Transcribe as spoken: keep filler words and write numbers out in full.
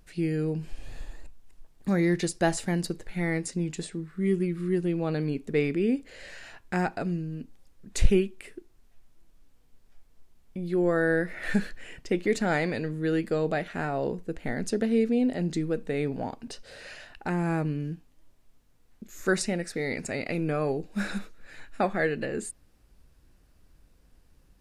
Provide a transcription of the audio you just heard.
if you, or you're just best friends with the parents and you just really, really want to meet the baby, um, take your, take your time and really go by how the parents are behaving and do what they want. Um, firsthand experience, I, I know how hard it is.